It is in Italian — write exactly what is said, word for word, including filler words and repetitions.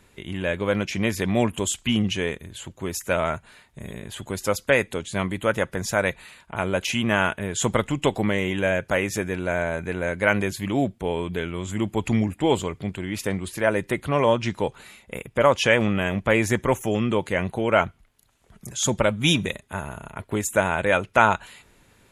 Il governo cinese molto spinge su, questa, eh, su questo aspetto. Ci siamo abituati a pensare alla Cina eh, soprattutto come il paese del, del grande sviluppo, dello sviluppo tumultuoso dal punto di vista industriale e tecnologico, eh, però c'è un, un paese profondo che ancora sopravvive a, a questa realtà.